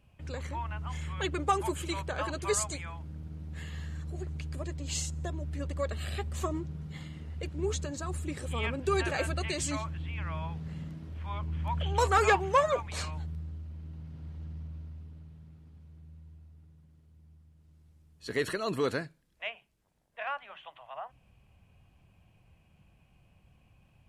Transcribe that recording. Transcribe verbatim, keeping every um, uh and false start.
Maar ik ben bang voor vliegtuigen, dat wist hij. Oh, ik, ik word het die stem ophield, ik word er gek van. Ik moest en zou vliegen van hem en doordrijven, dat is hij. Wat nou je mond? Ze geeft geen antwoord, hè? Nee, de radio stond toch wel aan?